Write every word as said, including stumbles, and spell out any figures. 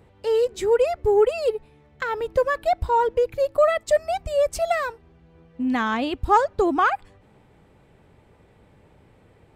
এই ঝুড়ি বুড়ির, আমি তোমাকে ফল বিক্রি করার জন্য দিয়েছিলাম। না, এই ফল তোমার।